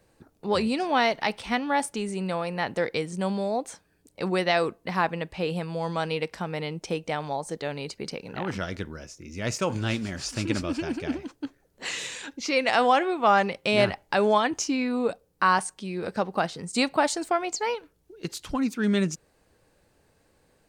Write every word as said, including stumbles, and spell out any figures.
Well, you know what? I can rest easy knowing that there is no mold without having to pay him more money to come in and take down walls that don't need to be taken down. I wish I could rest easy. I still have nightmares thinking about that guy. Shane, I want to move on, and yeah. I want to ask you a couple questions. Do you have questions for me tonight? It's twenty-three minutes.